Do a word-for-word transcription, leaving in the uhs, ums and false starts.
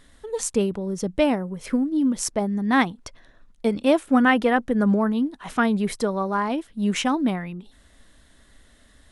In the stable is a bear with whom you must spend the night, and if, when I get up in the morning, I find you still alive, you shall marry me."